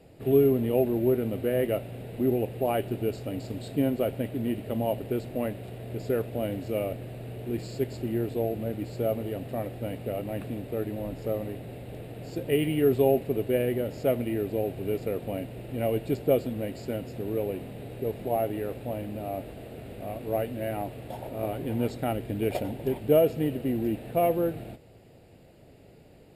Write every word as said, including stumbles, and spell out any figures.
glue and the older wood in the bag, uh, we will apply to this thing. Some skins I think need to come off at this point. This airplane's uh, at least sixty years old, maybe seventy. I'm trying to think. Uh, nineteen thirty-one, seventy. eighty years old for the Vega, seventy years old for this airplane. You know, it just doesn't make sense to really go fly the airplane uh, uh, right now uh, in this kind of condition. It does need to be recovered.